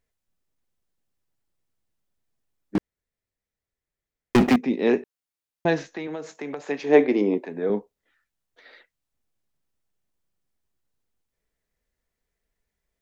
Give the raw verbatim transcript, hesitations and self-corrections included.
Tem, tem, é, mas tem, umas, tem bastante regrinha, entendeu?